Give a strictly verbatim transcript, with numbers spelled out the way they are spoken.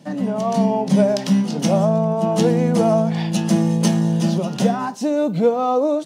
And nowhere to hurry road, so I've got to go.